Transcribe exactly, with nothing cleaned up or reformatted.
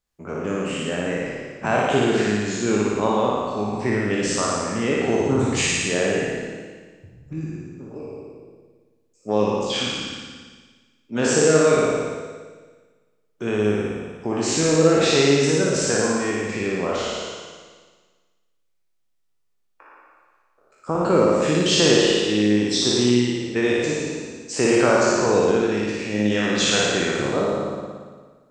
Kanka biliyor musun yani her türlü film izliyorum ama korku filmi beni sarmıyor. Niye? Korkuyorum çünkü yani. Vallahi şu- Mesela bak e, polisiye olarak şeyi izledin mi? Seven diye bir film var. Kanka film şey e, işte bir dedektif seri katil kovalıyor. Dedektif yine yanlış şart veriyor falan.